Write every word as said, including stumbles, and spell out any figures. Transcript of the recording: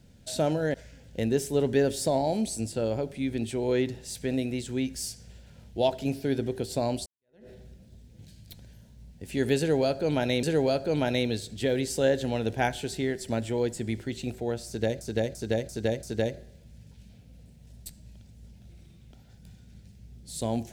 summer in this little bit of Psalms, and so I hope you've enjoyed spending these weeks walking through the book of Psalms together. If you're a visitor, welcome. My name, visitor, welcome. My name is Jody Sledge. I'm one of the pastors here. It's my joy to be preaching for us today, today, today, today, today. Psalm